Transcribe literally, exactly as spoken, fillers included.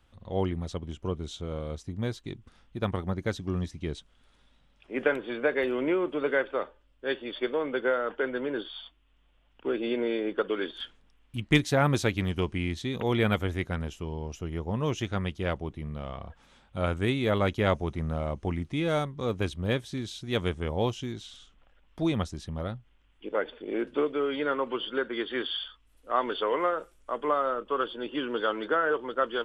όλοι μας από τις πρώτες στιγμές και ήταν πραγματικά συγκλονιστικές. Ήταν στις δέκα Ιουνίου του δεκαεπτά. Έχει σχεδόν δεκαπέντε μήνες που έχει γίνει η κατολίσθηση. Υπήρξε άμεσα κινητοποίηση, όλοι αναφερθήκανε στο, στο γεγονός, είχαμε και από την ΔΕΗ αλλά και από την πολιτεία δεσμεύσεις, διαβεβαιώσεις. Πού είμαστε σήμερα? Κοιτάξτε, τότε γίνανε όπως λέτε και εσείς άμεσα όλα, απλά τώρα συνεχίζουμε κανονικά, έχουμε κάποια